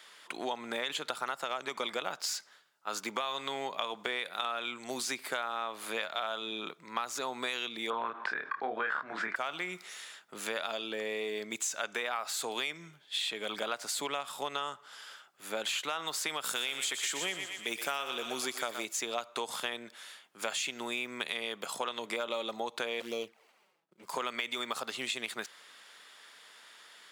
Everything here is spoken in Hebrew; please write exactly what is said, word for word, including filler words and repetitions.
הוא המנהל של תחנת הרדיו גלגלץ. אז דיברנו הרבה על מוזיקה ועל מה זה אומר להיות עורך מוזיקלי, ועל מצעדי העשורים שגלגלץ עשו לאחרונה, ועל שלל נושאים אחרים שקשורים בעיקר למוזיקה ויצירת תוכן והשינויים בכל הנוגע לעולמות האלה, כל המדיומים החדשים שנכנסים.